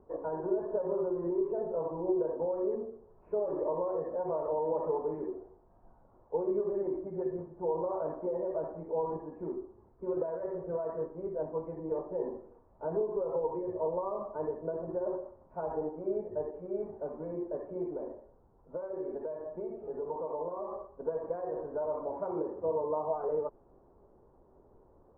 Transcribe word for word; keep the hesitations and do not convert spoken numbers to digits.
And blessed ever the nations of whom that go in. Surely Allah is ever or watch over you. Only you believe, keep your deeds to Allah and fear Him and speak always the truth. He will direct you to righteous deeds and forgive you your sins. And whosoever obeys Allah and His Messenger has indeed achieved a great achievement. Verily, the best speech is the book of Allah, the best guidance is that of Muhammad sallallahu alayhi wa sallam.